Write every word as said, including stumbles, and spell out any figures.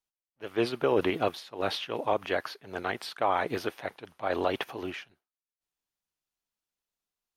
The visibility of celestial objects in the night sky is affected by light pollution.